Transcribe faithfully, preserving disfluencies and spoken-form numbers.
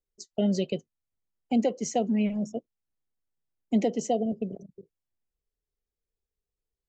كلام زي كده. انت بتستخدم ايه مثلا؟ انت بتستخدم ايه في البرزنتيشن؟